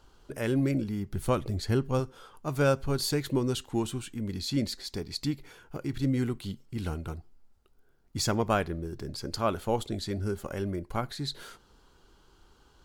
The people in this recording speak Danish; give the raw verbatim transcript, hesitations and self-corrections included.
almindelige befolkningshelbred og været på et seks måneders kursus i medicinsk statistik og epidemiologi i London. I samarbejde med den centrale forskningsenhed for almen praksis